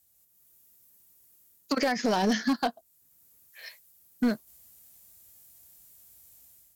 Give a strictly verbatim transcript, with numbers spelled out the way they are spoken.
都站出来了。嗯。